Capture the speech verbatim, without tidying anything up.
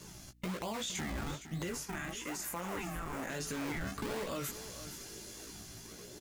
In Austria, this match is fondly known as the Miracle of